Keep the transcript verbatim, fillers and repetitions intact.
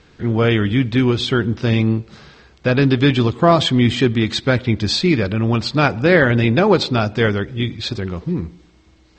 way, or you do a certain thing, that individual across from you should be expecting to see that. And when it's not there, and they know it's not there, you sit there and go, hmm,